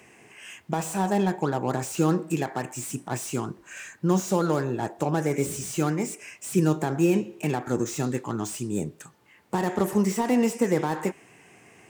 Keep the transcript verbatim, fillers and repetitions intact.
basada en la colaboración y la participación, no solo en la toma de decisiones, sino también en la producción de conocimiento. Para profundizar en este debate,